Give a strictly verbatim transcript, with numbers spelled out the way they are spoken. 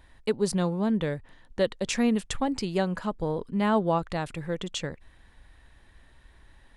It was no wonder that a train of twenty young couple now walked after her to church.